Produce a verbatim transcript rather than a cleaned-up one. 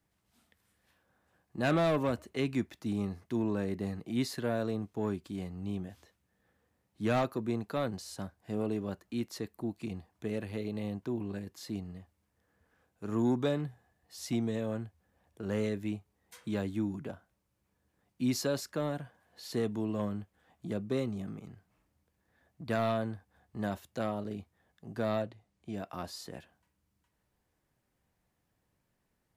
Nämä ovat Egyptiin tulleiden Israelin poikien nimet. Jaakobin kanssa he olivat itse kukin perheineen tulleet sinne. Ruben, Simeon, Leevi ja Juuda. Isaskar, Sebulon ja Benjamin. Dan, Naftali, Gad ja Asser.